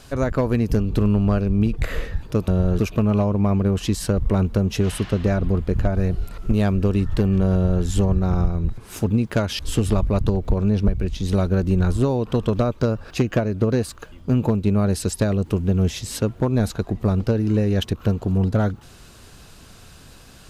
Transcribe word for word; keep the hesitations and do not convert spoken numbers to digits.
Dacă au venit într-un număr mic, totuși până la urmă am reușit să plantăm cei o sută de arbori pe care ne-am dorit în zona Furnicaș, sus la platou Corneș, mai precis la grădina Zoo. Totodată, cei care doresc în continuare să stea alături de noi și să pornească cu plantările, îi așteptăm cu mult drag.